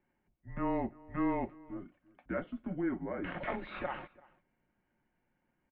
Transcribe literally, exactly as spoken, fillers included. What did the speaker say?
No, no, that's just the way of life. Oh, shot.